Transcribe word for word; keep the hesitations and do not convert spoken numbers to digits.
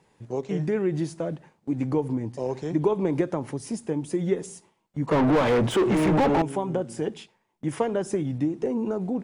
Okay. They registered with the government. Okay. The government get them for system, say yes, you can go ahead. So if you go confirm that search, you find that say you did, then you not good.